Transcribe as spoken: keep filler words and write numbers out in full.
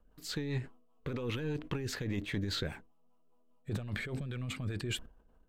продолжают происходить чудеса. Ήταν ο πιο κοντινός μαθητής